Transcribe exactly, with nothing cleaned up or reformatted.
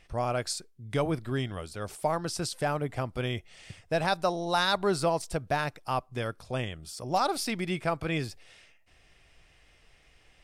products, go with Green Rose. They're a pharmacist-founded company that have the lab results to back up their claims. A lot of C B D companies